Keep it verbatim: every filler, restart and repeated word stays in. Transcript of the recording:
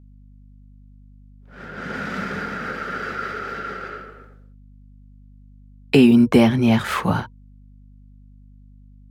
Et une dernière fois.